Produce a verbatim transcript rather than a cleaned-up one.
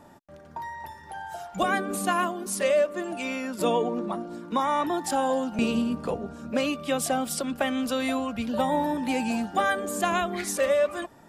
Once I was seven years old, my mama told me, go make yourself some friends or you'll be lonely. Once I was seven